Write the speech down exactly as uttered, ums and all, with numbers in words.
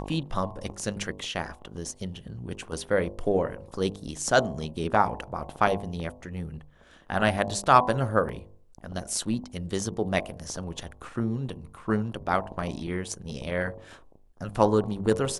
feed pump eccentric shaft of this engine, which was very poor and flaky, suddenly gave out about five in the afternoon, and I had to stop in a hurry, and that sweet invisible mechanism which had crooned and crooned about my ears in the air and followed me whithersoever